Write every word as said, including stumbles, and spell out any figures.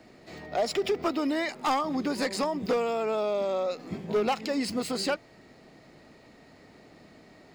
Est-ce que tu peux donner un ou deux exemples de, de l'archaïsme social ?